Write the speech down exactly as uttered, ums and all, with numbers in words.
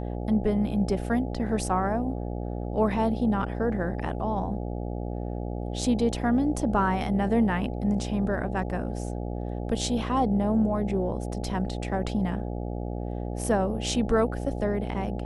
and been indifferent to her sorrow, or had he not heard her at all? She determined to buy another night in the Chamber of Echoes, but she had no more jewels to tempt Troutina. So she broke the third egg